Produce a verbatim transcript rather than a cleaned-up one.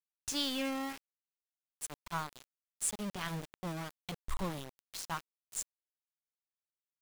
"Dear," said Polly, sitting down on the floor and pulling her stockings.